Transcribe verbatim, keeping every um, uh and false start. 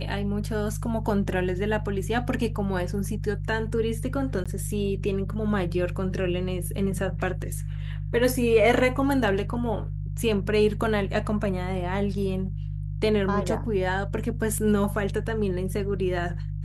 Hay muchos como controles de la policía porque como es un sitio tan turístico, entonces sí tienen como mayor control en, es- en esas partes. Pero sí es recomendable como siempre ir con al- acompañada de alguien, tener Ah, mucho ya. cuidado porque pues no falta también la inseguridad.